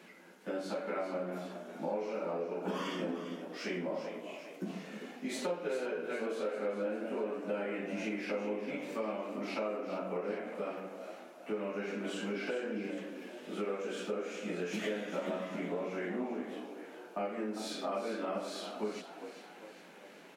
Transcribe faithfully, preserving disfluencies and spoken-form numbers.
ten sakrament może albo powinien przyjmować. Istotę tego sakramentu oddaje dzisiejsza modlitwa mszalna korekta, którą żeśmy słyszeli z uroczystości ze święta Matki Bożej Lourdes, a więc aby nas